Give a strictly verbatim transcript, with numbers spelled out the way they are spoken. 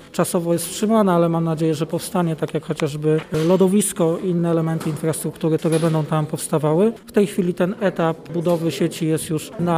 Czasowo jest wstrzymana, ale mam nadzieję, że powstanie, tak jak chociażby lodowisko i inne elementy infrastruktury, które będą tam powstawały. W tej chwili ten etap budowy sieci jest już na